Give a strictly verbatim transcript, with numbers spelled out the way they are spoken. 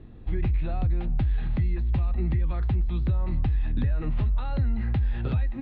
Für die Klage, wie es Paten, wir wachsen zusammen, lernen von allen, reißen